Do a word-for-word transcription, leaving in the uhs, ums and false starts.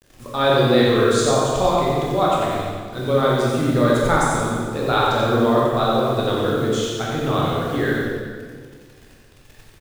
Idle labourers stopped talking to watch me, and when I was a few yards past them, they laughed at a remark by one of the number which I could not overhear.